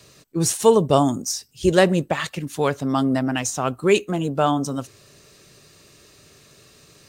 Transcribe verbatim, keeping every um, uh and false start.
It was full of bones. He led me back and forth among them, and I saw a great many bones on the